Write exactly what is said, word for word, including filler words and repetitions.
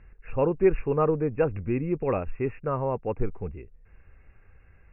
শরতের সোনারোদে জাস্ট বেরিয়ে পড়া শেষ না হওয়া পথের খোঁজে।